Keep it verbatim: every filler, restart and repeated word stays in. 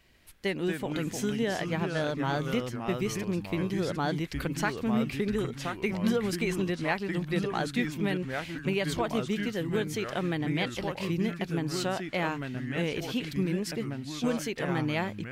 den udfordring den tidligere, at jeg har været meget lidt bevidst om min kvindelighed og meget lidt kontakt med min kvindelighed. Det lyder måske sådan lidt mærkeligt, nu bliver det meget dybt, men, men jeg tror, det er vigtigt, at uanset om man er mand eller kvinde, at man så er øh, et helt menneske, uanset om man er i